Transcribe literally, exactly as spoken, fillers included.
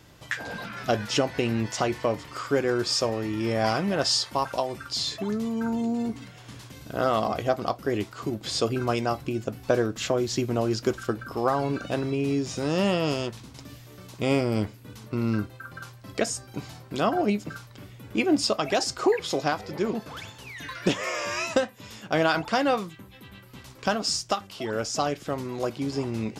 a jumping type of critter, so yeah, I'm gonna swap out two... Oh, I haven't upgraded Coop, so he might not be the better choice, even though he's good for ground enemies. Eh. Eh. Hmm. Guess... No, even... Even so, I guess Coops will have to do. I mean, I'm kind of... kind of stuck here, aside from, like, using